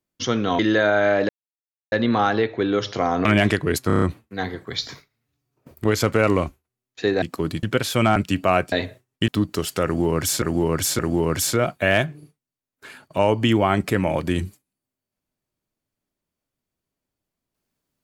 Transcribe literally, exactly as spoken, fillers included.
so il nome, il, l'animale, quello strano. Non è neanche questo. Neanche questo. Vuoi saperlo? Sì, dai. Il personaggio antipatico di tutto Star Wars, Star Wars, Star Wars è Obi-Wan Kenobi.